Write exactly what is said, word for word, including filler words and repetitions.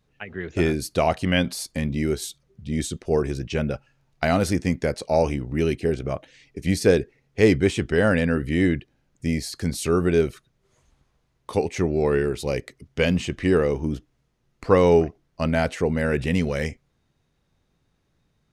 I agree with his that. documents and do you do you support his agenda? I honestly think that's all he really cares about. If you said, hey, Bishop Barron interviewed these conservative culture warriors like Ben Shapiro, who's pro unnatural marriage anyway,